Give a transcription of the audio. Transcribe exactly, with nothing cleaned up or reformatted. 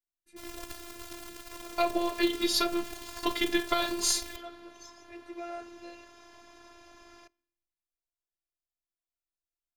I wore eighty-seven fucking defense.